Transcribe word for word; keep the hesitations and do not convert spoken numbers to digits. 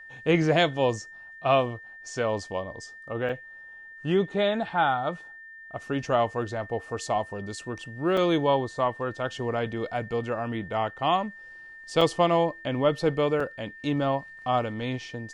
examples of sales funnels, okay? You can have a free trial, for example, for software. This works really well with software. It's actually what I do at build your army dot com. Sales funnel and website builder and email automation